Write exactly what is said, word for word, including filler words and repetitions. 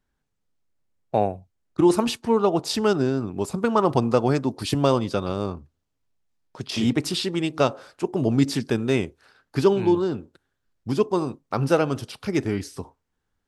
어. 그리고 삼십 프로라고 치면은 뭐 삼백만 원 번다고 해도 구십만 원이잖아. 그치. 이백칠십이니까 조금 못 미칠 텐데 그 음. 정도는 무조건 남자라면 저축하게 되어 있어.